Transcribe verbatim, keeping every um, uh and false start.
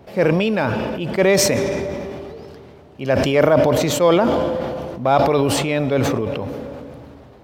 germina y crece, y la tierra por sí sola va produciendo el fruto.